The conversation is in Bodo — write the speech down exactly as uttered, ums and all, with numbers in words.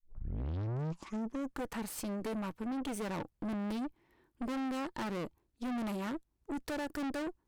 बयनिख्रुइबो गोथारसिन दैमाफोरनि गेजेराव मोननै गंगा आरो यमुनाया उत्तराखन्डआव